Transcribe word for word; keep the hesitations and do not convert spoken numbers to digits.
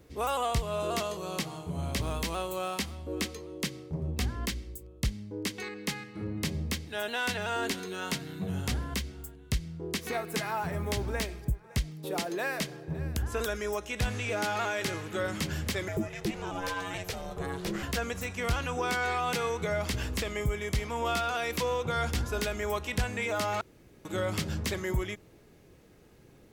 Whoa, whoa, whoa, whoa, whoa, whoa, whoa. Na na na na na na. Shout to the I M O Blade, Charlie. So let me walk you down the aisle, oh girl. Tell me, will you be my wife, oh girl? Let me take you around the world, oh girl. Tell me, will you be my wife, oh girl? So let me walk you down the aisle, girl. Tell me, will you?